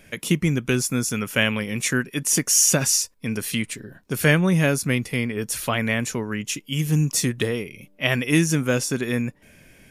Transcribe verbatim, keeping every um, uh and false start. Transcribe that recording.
keeping the business and the family ensured its success in the future. The family has maintained its financial reach even today and is invested in